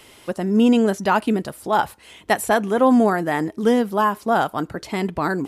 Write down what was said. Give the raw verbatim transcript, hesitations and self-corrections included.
with a meaningless document of fluff that said little more than live, laugh, love on pretend barn